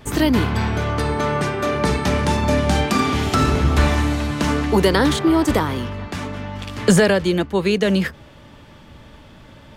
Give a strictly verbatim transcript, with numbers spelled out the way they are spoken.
страни. V današnji oddaji. Zaradi napovedanih